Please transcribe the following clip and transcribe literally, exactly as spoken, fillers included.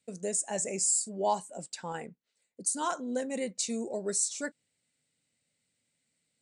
of this as a swath of time. It's not limited to or restricted